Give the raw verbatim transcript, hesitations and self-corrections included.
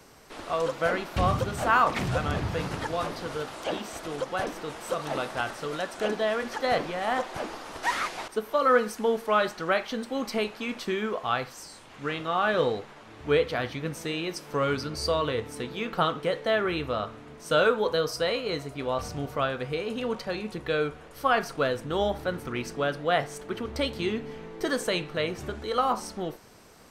are very far to the south, and I think one to the east or west or something like that, so let's go there instead, yeah? So following Small Fry's directions will take you to Ice Ring Isle, which as you can see is frozen solid, so you can't get there either. So what they'll say is if you ask Small Fry over here, he will tell you to go five squares north and three squares west, which will take you to the same place that the last Small